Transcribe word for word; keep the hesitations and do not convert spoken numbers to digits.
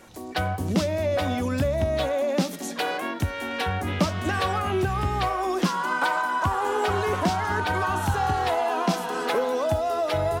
where you left, but now I know I only hurt myself. Oh.